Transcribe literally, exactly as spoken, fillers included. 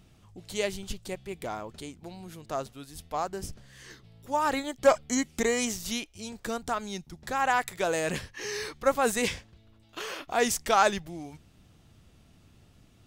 o que a gente quer pegar, ok? Vamos juntar as duas espadas. quarenta e três de encantamento. Caraca, galera. Pra fazer a Excalibur